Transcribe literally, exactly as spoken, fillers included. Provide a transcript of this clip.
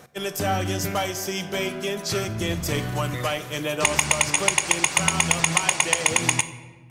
An Italian spicy bacon chicken. Take one bite and it all starts clicking. Crown of my day.